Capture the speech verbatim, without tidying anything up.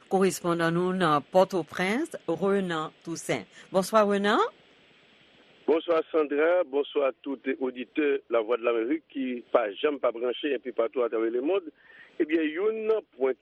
correspondant nous dans Port-au-Prince, Renan Toussaint. Bonsoir Renan. Bonsoir Sandra, bonsoir à tous les auditeurs de la Voix de l'Amérique qui pas jamais pas branché et puis partout à travers le monde. Eh bien, Youn pointe